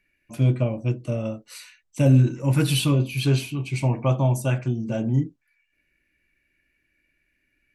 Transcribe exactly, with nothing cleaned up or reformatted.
Un peu car en fait, t'as- t'as le- en fait tu, cha- tu, cherches- tu changes pas ton cercle d'amis.